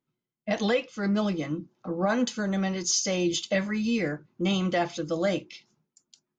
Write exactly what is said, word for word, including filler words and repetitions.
At Lake Vermilion, a run tournament is staged every year named after the lake.